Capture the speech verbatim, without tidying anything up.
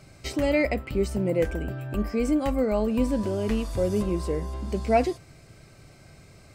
Each letter appears immediately, increasing overall usability for the user. The project